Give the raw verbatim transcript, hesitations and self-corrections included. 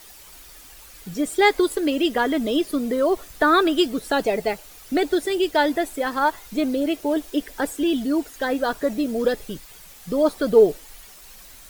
जिसलै तुस मेरी गल्ल नेईं सुनदे ओ तां मिगी गुस्सा चढ़दा ऐ। में तुसें गी कल्ल दस्सेआ हा जे मेरे कोल इक असली ल्यूक स्काईवॉकर दी मूरत ही। दोस्त दो